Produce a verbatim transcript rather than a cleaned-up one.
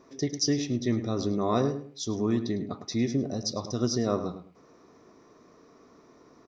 beschäftigt sich mit dem Personal, sowohl dem Aktiven als auch der Reserve.